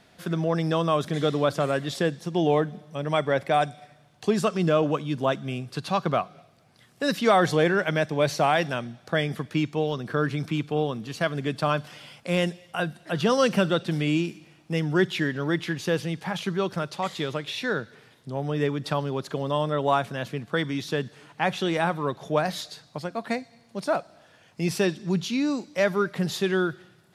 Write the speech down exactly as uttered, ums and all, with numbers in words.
for the morning, knowing I was going to go to the West Side, I just said to the Lord under my breath, God, please let me know what you'd like me to talk about. Then a few hours later, I'm at the West Side and I'm praying for people and encouraging people and just having a good time. And a, a gentleman comes up to me named Richard, and Richard says to me, Pastor Bill, can I talk to you? I was like, sure. Normally they would tell me what's going on in their life and ask me to pray, but he said, actually, I have a request. I was like, okay, what's up? And he said, would you ever consider